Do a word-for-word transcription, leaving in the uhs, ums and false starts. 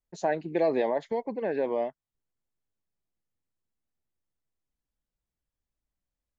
Sanki biraz yavaş mı okudun acaba?